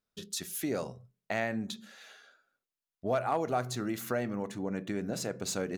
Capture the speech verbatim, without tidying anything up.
to feel. And what I would like to reframe and what we want to do in this episode